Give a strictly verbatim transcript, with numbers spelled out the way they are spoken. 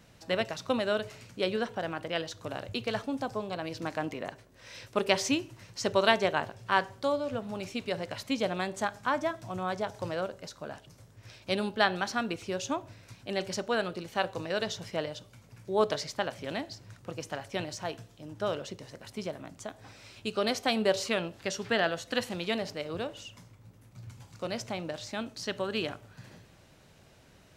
de becas comedor y ayudas para material escolar, y que la Junta ponga la misma cantidad, porque así se podrá llegar a todos los municipios de Castilla-La Mancha, haya o no haya comedor escolar, en un plan más ambicioso en el que se puedan utilizar comedores sociales u otras instalaciones, porque instalaciones hay en todos los sitios de Castilla-La Mancha, y con esta inversión que supera los trece millones de euros, con esta inversión se podría